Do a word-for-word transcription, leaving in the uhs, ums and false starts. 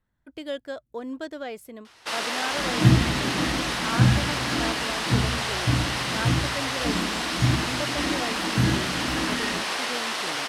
കുട്ടികൾക്ക് ഒൻപത് വയസ്സിനും പതിനാറ് വയസ്സിനും ഇടയിൽ ആർത്തവം ഉണ്ടാകുവാൻ തുടങ്ങുകയും നാൽപ്പത്തഞ്ച് വയസ്സിനും അമ്പത്തഞ്ച് വയസ്സിനും ഇടയിൽ അത് നിൽക്കുകയും ചെയ്യും.